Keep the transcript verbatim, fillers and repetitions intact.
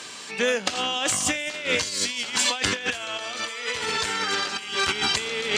हासे सी पदरा में लिख दे